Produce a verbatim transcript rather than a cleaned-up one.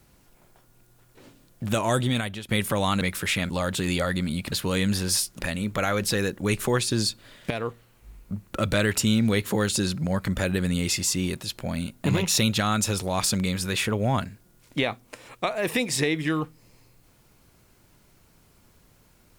the argument I just made for Alon to make for Sham, largely the argument you can Chris Williams is Penny, but I would say that Wake Forest is better, a better team. Wake Forest is more competitive in the A C C at this point, and mm-hmm. like Saint John's has lost some games that they should have won. Yeah, uh, I think Xavier.